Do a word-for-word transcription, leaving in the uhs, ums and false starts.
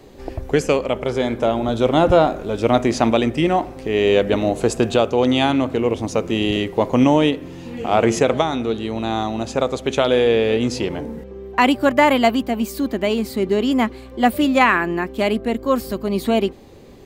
Questo rappresenta una giornata, la giornata di San Valentino, che abbiamo festeggiato ogni anno che loro sono stati qua con noi, riservandogli una, una serata speciale insieme. A ricordare la vita vissuta da Elso e Dorina, la figlia Anna, che ha ripercorso con i suoi ricordi